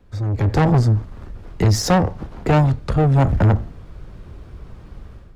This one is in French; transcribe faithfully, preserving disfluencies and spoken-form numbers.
soixante-quatorze et cent quatre-vingt-un.